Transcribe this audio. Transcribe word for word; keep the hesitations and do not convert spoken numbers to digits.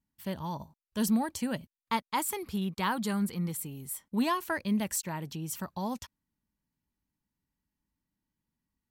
fit all. There's more to it. At S and P Dow Jones Indices, we offer index strategies for all